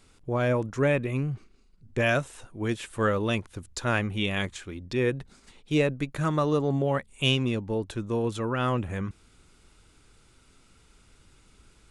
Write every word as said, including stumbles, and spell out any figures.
While dreading death, which for a length of time he actually did, he had become a little more amiable to those around him.